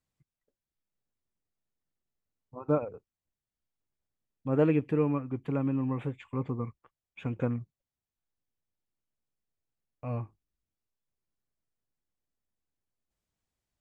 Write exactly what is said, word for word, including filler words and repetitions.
ما ده ما ده اللي جبت له جبت لها منه المره اللي فاتت شوكولاته دارك، عشان كان. اه.